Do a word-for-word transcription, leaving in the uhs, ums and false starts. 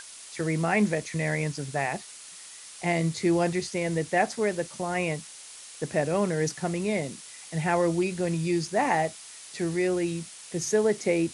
to remind veterinarians of that, and to understand that that's where the client, the pet owner, is coming in. And how are we going to use that to really facilitate